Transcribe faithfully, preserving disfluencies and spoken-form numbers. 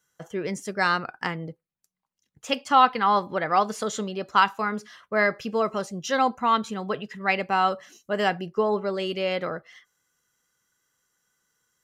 through Instagram and TikTok and all of whatever, all the social media platforms where people are posting journal prompts, you know, what you can write about, whether that be goal related or